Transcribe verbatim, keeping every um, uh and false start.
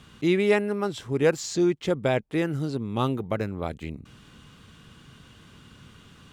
ای V ین منٛز ہُرٮ۪ر سۭتۍ چھےٚ بیٹرِین ہٕنٛز منٛگ بڑن واجِنۍ۔